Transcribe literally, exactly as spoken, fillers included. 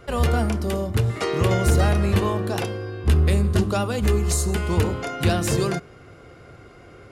Quiero tanto rozar mi boca en tu cabello hirsuto y así olvidar.